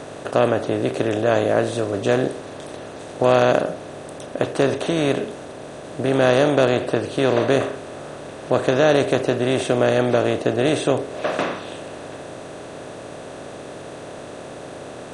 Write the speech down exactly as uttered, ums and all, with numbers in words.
إقامة ذكر الله عز وجل والتذكير بما ينبغي التذكير به، وكذلك تدريس ما ينبغي تدريسه.